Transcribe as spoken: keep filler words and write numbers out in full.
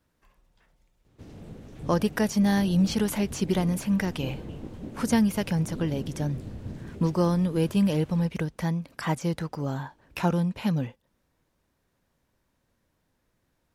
어디까지나 임시로 살 집이라는 생각에 포장이사 견적을 내기 전 무거운 웨딩 앨범을 비롯한 가재 도구와 결혼 폐물,